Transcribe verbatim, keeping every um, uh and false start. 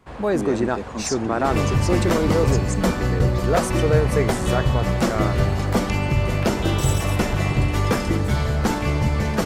Moje jest godzina siódma rano. Słuchajcie, moi drodzy, dla sprzedających zakładka